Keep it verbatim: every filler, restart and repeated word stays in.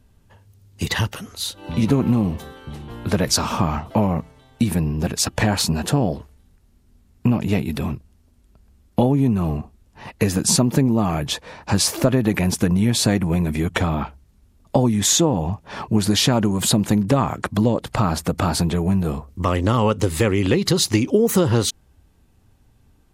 It happens. You don't know that it's a her, or even that it's a person at all. Not yet, you don't. All you know is that something large has thudded against the near side wing of your car. All you saw was the shadow of something dark blot past the passenger window. By now, at the very latest, the author has